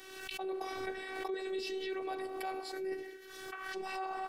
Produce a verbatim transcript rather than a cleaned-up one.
あの小泉進次郎まで行ったんですよね。まあ